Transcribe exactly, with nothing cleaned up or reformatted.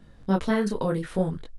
My plans were already formed.